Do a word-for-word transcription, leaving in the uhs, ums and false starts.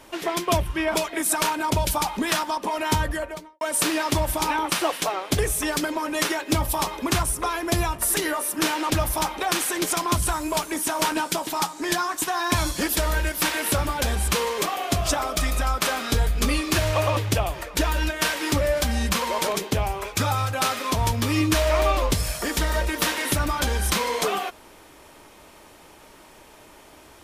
From buff beer, but this I wanna buffer. Me have a pound of grade down west me a go for. Now suffer. This year me money get nuffer. Me just buy me yacht serious, me and a bluffer. Them sing some a song, but this I wanna tougher. Me ask them, if you're ready for the summer, let's go. Oh. Shout it out and let me know. Oh, y'all everywhere we go. Oh, God I go home, we know. If you're ready for the summer, let's go. Oh.